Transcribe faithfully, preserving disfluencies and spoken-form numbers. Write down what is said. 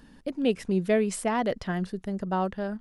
It makes me very sad at times to think about her.